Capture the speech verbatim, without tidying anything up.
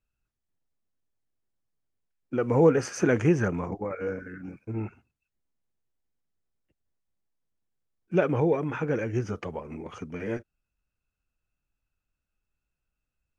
لا، ما هو الاساس الاجهزه، ما هو آه، مم. لا، ما هو اهم حاجه الاجهزه طبعا، واخد بالك.